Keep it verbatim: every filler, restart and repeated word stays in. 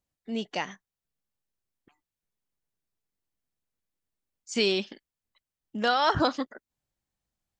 Nika. Sí. No.